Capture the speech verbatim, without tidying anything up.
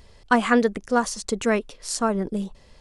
I handed the glasses to Drake, silently.